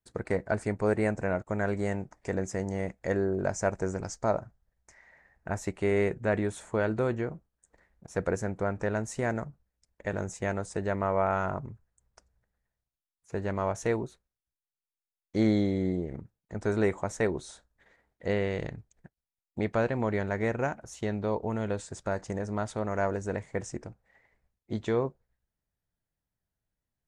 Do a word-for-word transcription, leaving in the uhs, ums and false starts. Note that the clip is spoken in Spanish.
porque al fin podría entrenar con alguien que le enseñe el- las artes de la espada. Así que Darius fue al dojo, se presentó ante el anciano. El anciano se llamaba, se llamaba Zeus. Y entonces le dijo a Zeus, eh, mi padre murió en la guerra siendo uno de los espadachines más honorables del ejército. Y yo,